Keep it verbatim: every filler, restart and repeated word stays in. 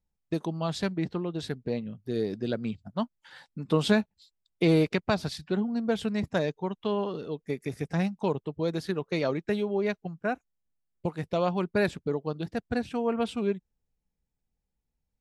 de cómo se han visto los desempeños de, de la misma, ¿no? Entonces, eh, ¿qué pasa? Si tú eres un inversionista de corto o que, que, que estás en corto, puedes decir, ok, ahorita yo voy a comprar porque está bajo el precio, pero cuando este precio vuelva a subir,